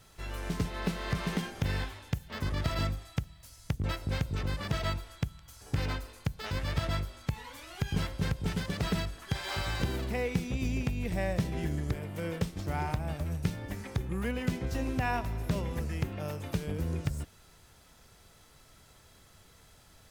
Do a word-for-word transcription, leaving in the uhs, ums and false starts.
Hey, have you ever tried really reaching out for the others?